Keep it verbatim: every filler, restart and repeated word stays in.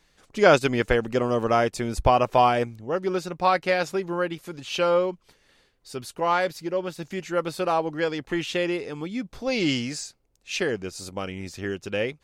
Would you guys do me a favor? Get on over to iTunes, Spotify, wherever you listen to podcasts. Leave them ready for the show. Subscribe so you don't miss a future episode. I will greatly appreciate it. And will you please share this as somebody who needs to hear it today?